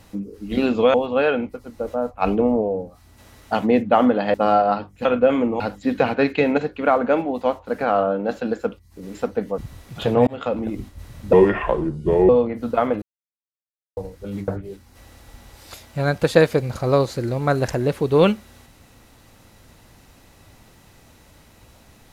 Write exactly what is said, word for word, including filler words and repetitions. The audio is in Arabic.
الجيل الصغير وهو صغير ان انت تبدا بقى تعلمه اهميه دعم الاهالي. هتكسر دم ان هو هتسيب هتركن الناس الكبيره على جنب وتقعد تركز على الناس اللي لسه بت... لسه بتكبر عشان هم يخ- يبداوا يدوا دعم اللي جايين. يعني انت شايف ان خلاص اللي هم اللي خلفوا دول